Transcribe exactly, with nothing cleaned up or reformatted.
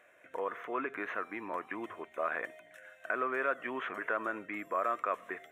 और folic acid भी मौजूद होता है। एलोवेरा जूस विटामिन बी बारह का